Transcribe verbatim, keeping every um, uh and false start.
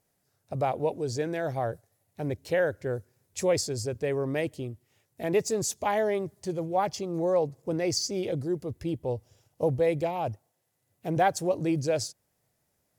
about what was in their heart and the character choices that they were making. And it's inspiring to the watching world when they see a group of people obey God. And that's what leads us